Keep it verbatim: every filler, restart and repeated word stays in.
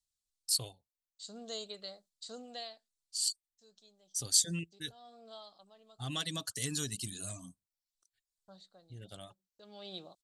そう。旬で行けて、旬で通勤できて、そう、旬で時間が余りまくって。余りまくってエンジョイできるじゃん。確かに。いや、だから。とってもいいわ。